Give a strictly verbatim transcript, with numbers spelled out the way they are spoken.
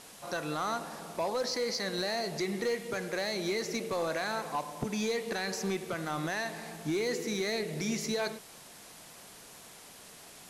தரலாம். பவர் ஸ்டேஷனில் ஜென்ரேட் பண்ணுற ஏசி பவரை அப்படியே டிரான்ஸ்மிட் பண்ணாமல் ஏசியை டிசியாக